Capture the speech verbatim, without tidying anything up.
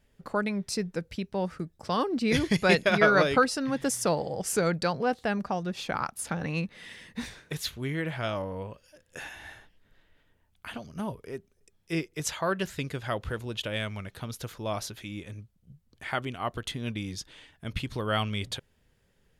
According to the people who cloned you, but yeah, you're like, a person with a soul, so don't let them call the shots, honey. It's weird how I don't know. It, it it's hard to think of how privileged I am when it comes to philosophy and having opportunities and people around me to